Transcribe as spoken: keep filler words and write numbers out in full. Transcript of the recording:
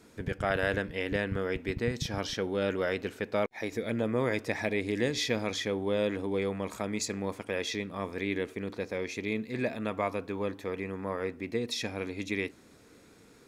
سبق العالم إعلان موعد بداية شهر شوال وعيد الفطر، حيث أن موعد تحري هلال شهر شوال هو يوم الخميس الموافق عشرين أفريل ألفين وثلاثة وعشرين، إلا أن بعض الدول تعلن موعد بداية الشهر الهجري